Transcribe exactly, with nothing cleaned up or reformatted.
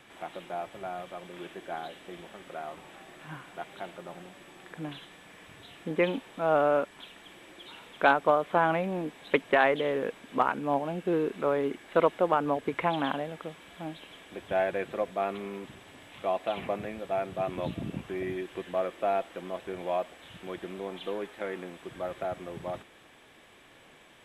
ปากกระดาษพลาบางในเวทีการเป็นหมวกข้างกระดาษดักข้างกระดองขนาดจึงการก่อสร้างนี่ไปจ่ายได้บานหมอกนั่นคือโดยสรุปตัวบานหมอกปีข้างหน้าเลยแล้วก็ไปจ่ายได้สรุปบานก่อสร้างบานนี้ก็ได้บานหมอกปีปุตบาร์ซาจำนวนเชิงวัดมวยจำนวนโดยเชยหนึ่งปุตบาร์ซาหนึ่งวัด